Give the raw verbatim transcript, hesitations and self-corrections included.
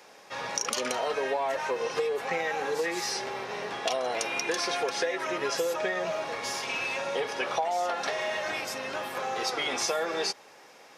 Then the other wire for the hood pin release. Uh, this is for safety, this hood pin. If the car is being serviced,